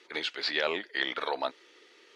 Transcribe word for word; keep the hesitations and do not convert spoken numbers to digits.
en especial el romanticismo.